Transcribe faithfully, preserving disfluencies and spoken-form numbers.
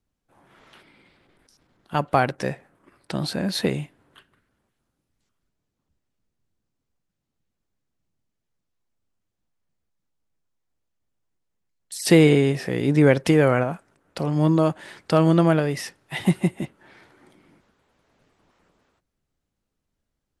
aparte. Entonces, sí. Sí, sí, y divertido, ¿verdad? Todo el mundo, todo el mundo me lo dice.